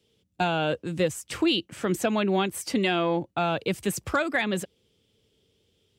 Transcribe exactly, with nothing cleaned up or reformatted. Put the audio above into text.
uh, this tweet from someone who wants to know uh, if this program is